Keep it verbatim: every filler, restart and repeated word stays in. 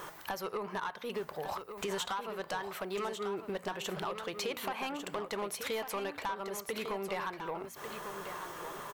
Also irgendeine Art Regelbruch. Also Diese Strafe Regelbruch. wird dann von jemandem mit einer bestimmten Autorität verhängt und demonstriert so eine klare Missbilligung der Handlung.